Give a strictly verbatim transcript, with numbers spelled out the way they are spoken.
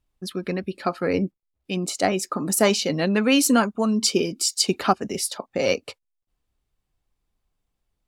we're going to be covering in today's conversation. And the reason I wanted to cover this topic